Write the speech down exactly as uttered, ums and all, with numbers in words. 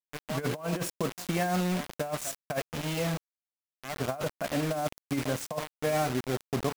wir wollen diskutieren, dass K I gerade verändert, wie wir Software, wie wir Produkte